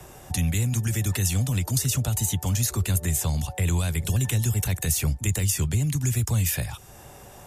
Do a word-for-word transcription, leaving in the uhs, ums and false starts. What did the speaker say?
D'une B M W d'occasion dans les concessions participantes jusqu'au quinze décembre. L O A avec droit légal de rétractation. Détails sur b m w point f r.